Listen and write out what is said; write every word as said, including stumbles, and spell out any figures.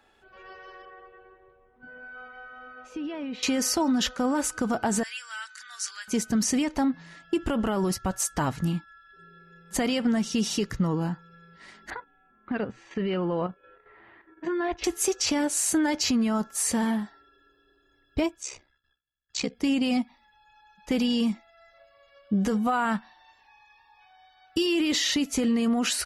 Сияющее солнышко ласково озарило окно золотистым светом и пробралось под ставни. Царевна хихикнула. Рассвело. Значит, сейчас начнется. Пять, четыре, три, два... И решительный мужской